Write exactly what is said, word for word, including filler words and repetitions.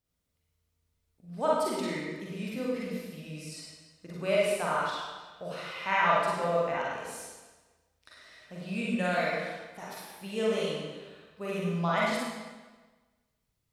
What to do if you feel confused with where to start or how to go about this. Like, you know that feeling where your mind just